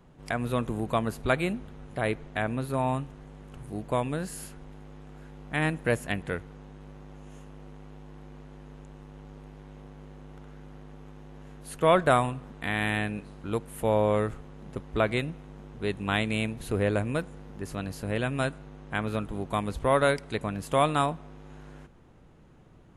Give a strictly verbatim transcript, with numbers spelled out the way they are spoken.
Amazon to WooCommerce plugin, type Amazon to WooCommerce and press enter. Scroll down and look for the plugin with my name, Suhail Ahmed. This one is Suhail Ahmed, Amazon to WooCommerce product. Click on install now.